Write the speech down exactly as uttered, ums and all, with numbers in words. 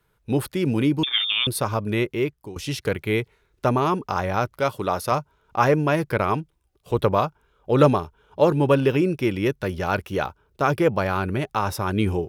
मुफ्ती मुनीबुर साहब ने एक कोशिश करके तमाम आयात का खुलासा अइम्मा-ए कराम, खुतबा, उलमा और मुबल्लिगीन के लिए तैयार किया ताकि बयान में आसानी हो।